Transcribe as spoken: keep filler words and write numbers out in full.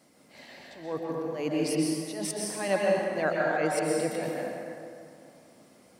to work with the ladies, just kind of their eyes are different.